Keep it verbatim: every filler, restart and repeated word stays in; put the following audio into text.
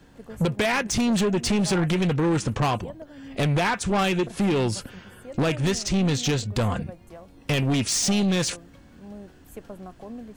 The bad teams are the teams that are giving the Brewers the problem. And that's why it feels like this team is just done. And we've seen this